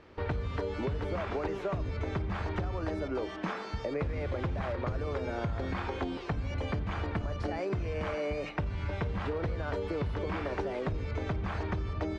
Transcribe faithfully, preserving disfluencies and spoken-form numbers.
What is up? What is up? क्या बोलने सब लोग? एम ए में बनता है मालूम है ना? मचाएंगे, जो नहीं नाचते उसको भी नचाएंगे।